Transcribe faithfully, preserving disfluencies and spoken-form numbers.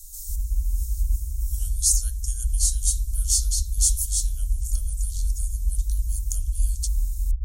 Quan es tracti d'emissions inverses, és suficient aportar la targeta d'embarcament del viatge.